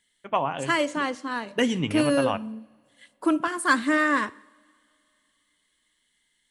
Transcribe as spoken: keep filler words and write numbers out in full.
หรือเปล่าวะเออใช่ใช่ใช่ได้ยินอย่างเงี้ยคือมาตลอดคุณป้าซาห้า